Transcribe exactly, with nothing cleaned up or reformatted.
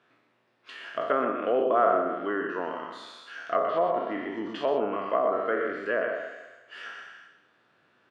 I found an old Bible with weird drawings. I've talked to people who told me my father faked his death.